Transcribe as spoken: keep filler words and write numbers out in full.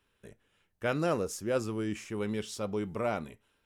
канала, связывающего между собой браны,